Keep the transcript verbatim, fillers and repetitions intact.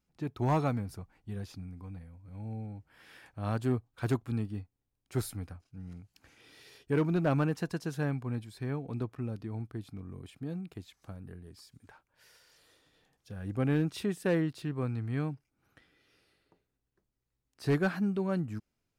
이제 도와가면서 일하시는 거네요. 오, 아주 가족 분위기 좋습니다. 음. 여러분들 나만의 차차차 사연 보내주세요. 원더풀 라디오 홈페이지 놀러 오시면 게시판 열려 있습니다. 자, 이번에는 칠사일칠 번님이요. 제가 한동안 육,